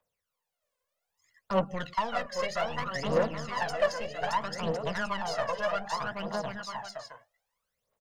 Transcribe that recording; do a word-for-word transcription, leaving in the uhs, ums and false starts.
El portal d'accés a l'interior està situat en un avançat.